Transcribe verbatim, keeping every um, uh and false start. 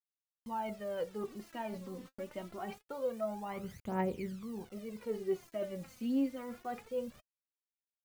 why the, the the sky is blue. For example, I still don't know why the sky is blue. Is it because the seven seas are reflecting